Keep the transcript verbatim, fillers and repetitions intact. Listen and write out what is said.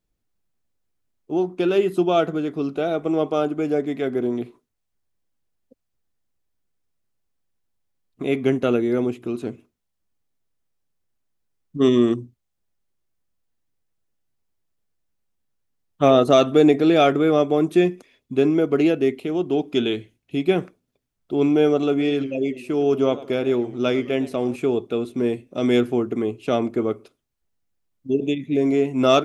वो किला ही सुबह आठ बजे खुलता है, अपन वहां पांच बजे जाके क्या करेंगे? एक घंटा लगेगा मुश्किल से। हम्म। हाँ, सात बजे निकले, आठ बजे वहां पहुंचे। दिन में बढ़िया देखे वो दो किले। ठीक है। तो उनमें मतलब ये लाइट शो जो आप कह रहे हो, लाइट एंड साउंड शो होता है उसमें, अमेर फोर्ट में शाम के वक्त। वो देख लेंगे।